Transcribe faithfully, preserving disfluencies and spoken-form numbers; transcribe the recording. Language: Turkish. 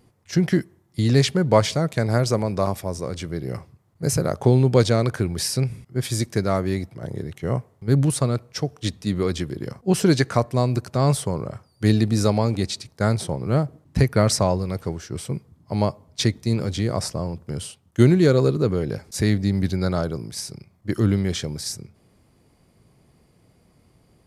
Çünkü iyileşme başlarken her zaman daha fazla acı veriyor. Mesela kolunu bacağını kırmışsın ve fizik tedaviye gitmen gerekiyor. Ve bu sana çok ciddi bir acı veriyor. O sürece katlandıktan sonra, belli bir zaman geçtikten sonra tekrar sağlığına kavuşuyorsun. Ama çektiğin acıyı asla unutmuyorsun. Gönül yaraları da böyle. Sevdiğin birinden ayrılmışsın. Bir ölüm yaşamışsın.